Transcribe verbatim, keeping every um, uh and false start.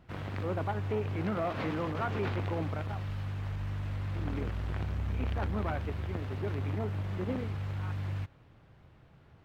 Por otra parte, el honorable se compra estas nuevas decisiones de Jordi Pinyol se deben